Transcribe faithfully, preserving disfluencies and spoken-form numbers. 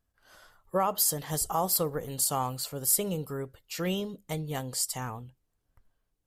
Robson has also written songs for the singing group Dream and Youngstown.